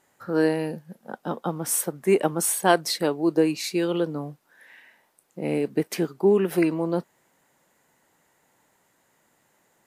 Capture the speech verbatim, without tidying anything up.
אחרי המסדי, המסד שעבודה השאיר לנו בתרגול ואימון